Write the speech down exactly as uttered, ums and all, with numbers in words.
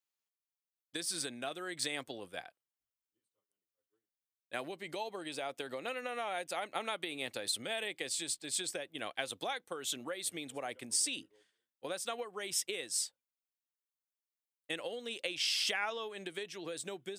This is another example of that. Now, Whoopi Goldberg is out there going, no, no, no, no, it's, I'm, I'm not being anti-Semitic. It's just, it's just that, you know, as a black person, race means what I can see. Well, that's not what race is. And only a shallow individual who has no business